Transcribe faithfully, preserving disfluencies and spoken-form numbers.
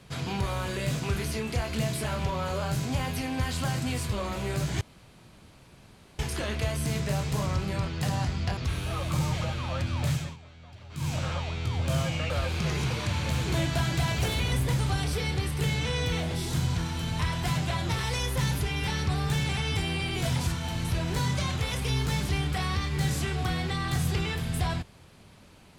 Молик, мы висим как Глеб Самойлов. Нет, и наш лайф не вспомню, сколько себя помню. э, э. Мы подавились на кубаче без крыш. Это канализация, малыш. Со мной ты близкие мысли, там нажимай на слив.